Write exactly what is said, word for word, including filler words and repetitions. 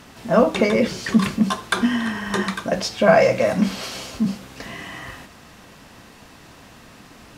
Okay, let's try again.